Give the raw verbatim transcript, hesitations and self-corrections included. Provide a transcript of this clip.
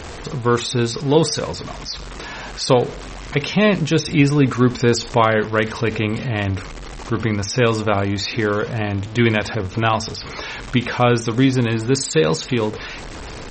versus low sales amounts. So I can't just easily group this by right-clicking and grouping the sales values here and doing that type of analysis, because the reason is this sales field